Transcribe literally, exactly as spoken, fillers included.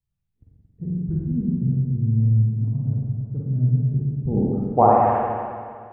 It is presumed to have been named in honour of Governor Richard Bork's wife.